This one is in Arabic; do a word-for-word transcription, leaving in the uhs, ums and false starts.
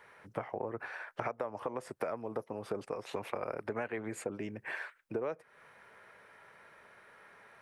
ده حوار لحد ما اخلص التأمل ده اكون وصلت اصلا، فدماغي بيسليني دلوقتي.